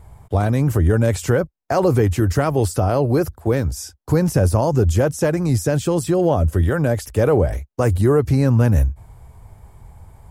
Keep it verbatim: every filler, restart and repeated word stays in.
Planning for your next trip? Elevate your travel style with Quince. Quince has all the jet-setting essentials you'll want for your next getaway, like European linen,